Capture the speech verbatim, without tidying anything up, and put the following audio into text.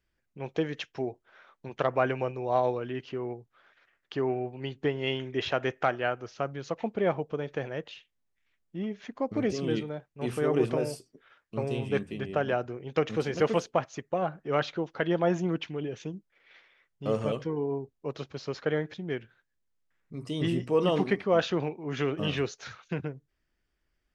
Não teve, tipo, um trabalho manual ali que eu, que eu me empenhei em deixar detalhado, sabe? Eu só comprei a roupa da internet e ficou por isso mesmo, Entendi. né? Não E foi foi por algo isso, tão, mas tão entendi, de- entendi. detalhado. Então, tipo assim, Entendi. se Mas eu fosse por... participar, eu acho que eu ficaria mais em último ali, assim, Aham. enquanto outras pessoas ficariam em primeiro. Entendi. E, Pô, e por que não. que eu acho o ju- Ah. injusto?